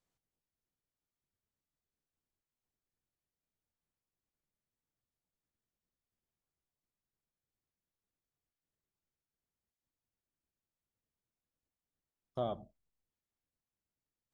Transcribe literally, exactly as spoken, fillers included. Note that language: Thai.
ครับ